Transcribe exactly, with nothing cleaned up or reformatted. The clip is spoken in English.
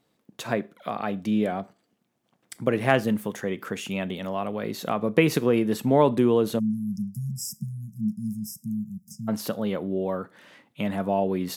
type uh, idea, but it has infiltrated Christianity in a lot of ways. Uh, but basically, this moral dualism, constantly at war, and have always